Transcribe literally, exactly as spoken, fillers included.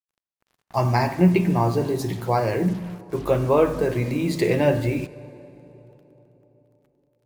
A magnetic nozzle is required to convert the released energy